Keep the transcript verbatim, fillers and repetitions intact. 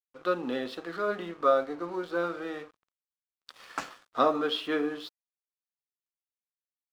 Donnez cette jolie bague que vous avez. Ah monsieur,